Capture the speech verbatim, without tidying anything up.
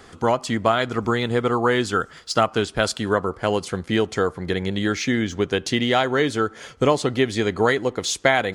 Brought to you by the Debris Inhibitor Razor. Stop those pesky rubber pellets from field turf from getting into your shoes with the T D I Razor that also gives you the great look of spatting